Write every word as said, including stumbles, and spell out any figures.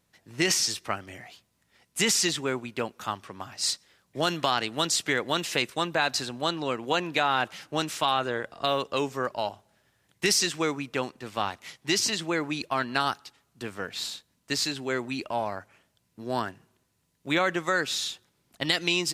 This is primary. This is where we don't compromise. One body, one spirit, one faith, one baptism, one Lord, one God, one Father over all. This is where we don't divide. This is where we are not diverse. This is where we are one. We are diverse. And that means